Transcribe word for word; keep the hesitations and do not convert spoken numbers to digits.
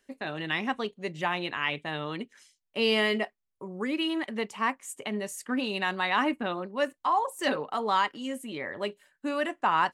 phone, and I have like the giant iPhone, and reading the text and the screen on my iPhone was also a lot easier. Like, who would have thought